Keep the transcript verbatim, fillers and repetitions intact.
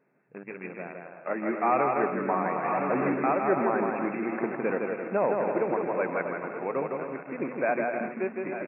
is going to be that. Are you out of your mind? Are you out of your mind that you would even consider? No, we don't want to play my mind with Gordo. We're feeling bad at fifty.